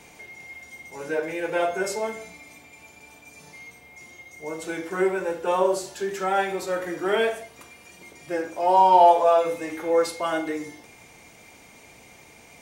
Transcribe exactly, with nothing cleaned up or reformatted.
What does that mean about this one? Once we've proven that those two triangles are congruent, then all of the corresponding